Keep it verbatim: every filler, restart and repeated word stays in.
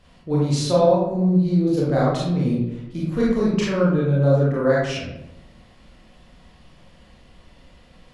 When he saw whom he was about to meet, he quickly turned in another direction.